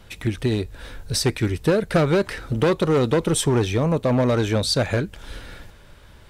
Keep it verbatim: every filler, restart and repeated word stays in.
difficultés sécuritaires qu'avec d'autres d'autres sous-régions, notamment la région Sahel,